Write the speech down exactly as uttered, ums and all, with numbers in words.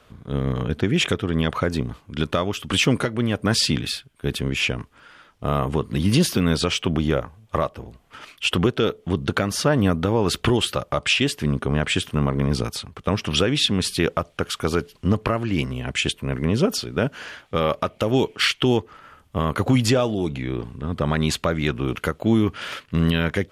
Это вещь, которая необходима для того, что... Причем как бы ни относились к этим вещам. Вот. Единственное, за что бы я ратовал, чтобы это вот до конца не отдавалось просто общественникам и общественным организациям. Потому что в зависимости от, так сказать, направления общественной организации, да, от того, что... какую идеологию, да, там они исповедуют, какую, как,